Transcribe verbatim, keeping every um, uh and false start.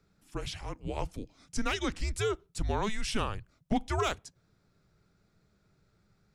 Fresh hot waffle. Tonight, La Quinta, tomorrow you shine. Book direct.